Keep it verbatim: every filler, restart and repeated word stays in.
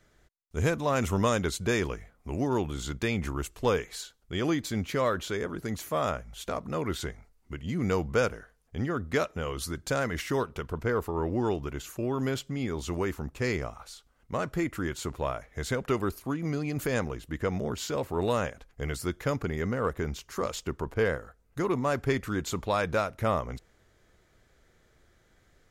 The headlines remind us daily, the world is a dangerous place. The elites in charge say everything's fine, stop noticing. But you know better. And your gut knows that time is short to prepare for a world that is four missed meals away from chaos. My Patriot Supply has helped over three million families become more self-reliant and is the company Americans trust to prepare. Go to my patriot supply dot com and